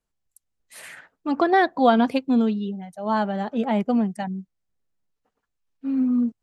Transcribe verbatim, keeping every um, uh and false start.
มันก็น่ากลัวเนอะเทคโนโลยีเนี่ยจะว่าไปแล้ว เอ ไอ ก็เหมือนกันอืม